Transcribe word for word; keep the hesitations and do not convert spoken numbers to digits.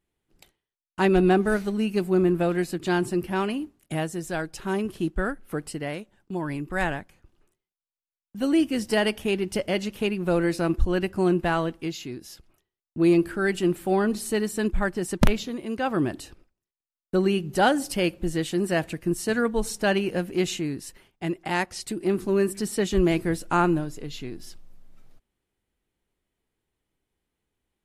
I'm a member of the League of Women Voters of Johnson County, as is our timekeeper for today, Maureen Braddock. The League is dedicated to educating voters on political and ballot issues. We encourage informed citizen participation in government. The League does take positions after considerable study of issues and acts to influence decision makers on those issues.